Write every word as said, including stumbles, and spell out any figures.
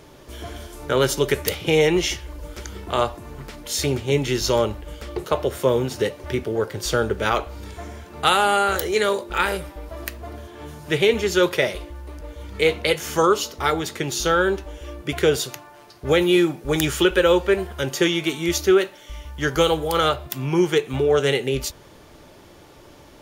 Now let's look at the hinge. Uh, seen hinges on a couple phones that people were concerned about. Uh, you know, I the hinge is okay. It, at first, I was concerned because when you when you flip it open, until you get used to it, you're gonna want to move it more than it needs.